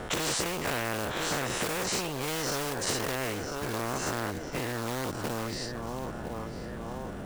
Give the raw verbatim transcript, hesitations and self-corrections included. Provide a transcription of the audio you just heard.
Jesse, uh, I'm thirteen years old today, you know, and, and